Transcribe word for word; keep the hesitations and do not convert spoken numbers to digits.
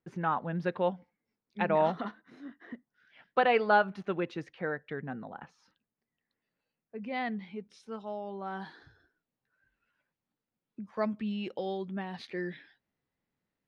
was not whimsical at no. all. But I loved the witch's character nonetheless. Again, it's the whole uh, grumpy old master